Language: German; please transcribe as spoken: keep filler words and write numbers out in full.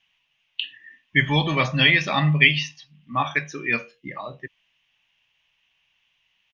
Bevor du was Neues anbrichst, mache zuerst die alte.